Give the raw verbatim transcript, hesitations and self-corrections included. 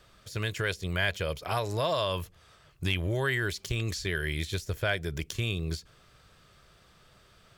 Some interesting matchups. I love the Warriors Kings series, just the fact that the Kings